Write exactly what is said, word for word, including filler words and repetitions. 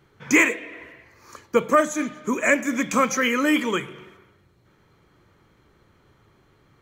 did it. The person who entered the country illegally.